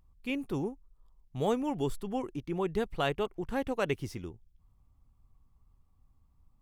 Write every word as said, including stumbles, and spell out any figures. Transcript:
কিন্তু মই মোৰ বস্তুবোৰ ইতিমধ্যে ফ্লাইটত উঠাই থকা দেখিছিলোঁ।